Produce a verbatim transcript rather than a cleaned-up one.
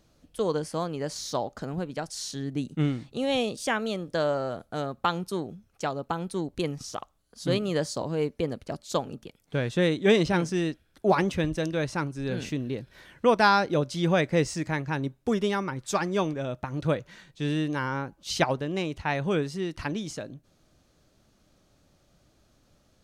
做的时候，你的手可能会比较吃力，嗯，因为下面的呃帮助脚的帮助变少，所以你的手会变得比较重一点。对，所以有点像是完全针对上肢的训练。嗯、如果大家有机会可以试看看，你不一定要买专用的绑腿，就是拿小的内胎或者是弹力绳。